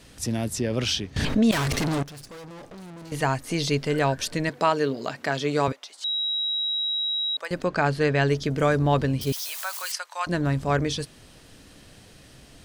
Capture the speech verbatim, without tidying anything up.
Vakcinacija vrši. Mi aktivno učestvujemo u imunizaciji žitelja opštine Palilula, kaže Jovičić. Polje pokazuje veliki broj mobilnih ekipa koji svakodnevno informiše